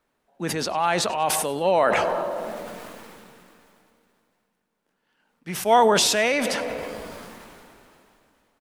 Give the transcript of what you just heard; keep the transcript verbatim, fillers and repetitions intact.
with his eyes off the Lord. Before we're saved,